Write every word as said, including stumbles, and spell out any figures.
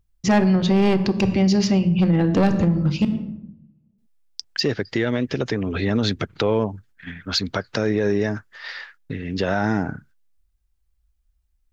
César, no sé, ¿tú qué piensas en general de la tecnología? Sí, efectivamente la tecnología nos impactó, eh, nos impacta día a día. Eh, ya